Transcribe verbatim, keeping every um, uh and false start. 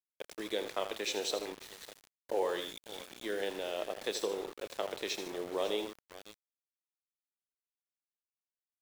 a three-gun competition or something, or you're in a, a pistol competition and you're running,